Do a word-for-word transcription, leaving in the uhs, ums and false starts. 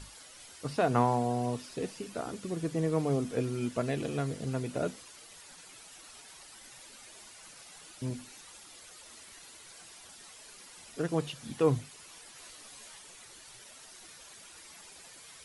O sea, no sé si tanto porque tiene como el, el panel en la, en la mitad. Mm, Era como chiquito.